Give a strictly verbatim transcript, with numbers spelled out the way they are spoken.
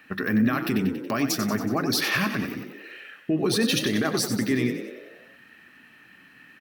and not getting bites. And I'm like, what is happening? Well, what was interesting, and that was the beginning